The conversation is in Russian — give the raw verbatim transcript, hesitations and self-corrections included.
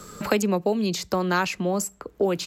Необходимо помнить, что наш мозг очень